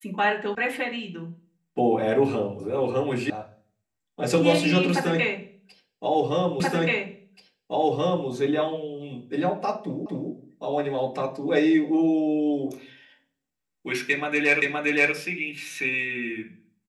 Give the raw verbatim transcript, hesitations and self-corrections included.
Sim, qual era o teu preferido? Pô, era o Ramos, né? O Ramos. de- Mas eu E gosto de ele outros faz o também. quê? Ó, o Ramos Faz o também. quê? Ó, o Ramos, ele é um, ele é um tatu, é um animal tatu. Aí o, o esquema dele era, o esquema dele era o seguinte: você